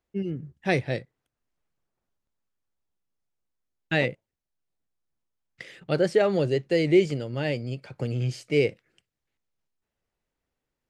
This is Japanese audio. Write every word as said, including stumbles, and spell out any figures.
うん。はいはい。はい。私はもう絶対レジの前に確認して